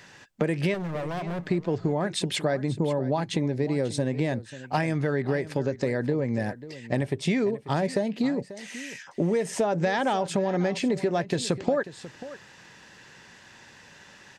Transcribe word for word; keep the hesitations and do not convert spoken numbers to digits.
But again, there are a lot more people who aren't subscribing who are watching the videos. And again, I am very grateful that they are doing that. And if it's you, I thank you. With uh, that, I also want to mention, if you'd like to support